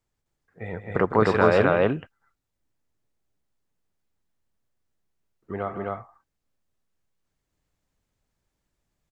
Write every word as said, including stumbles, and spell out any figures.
Eh, pero puede ser Adele. Mira, mira.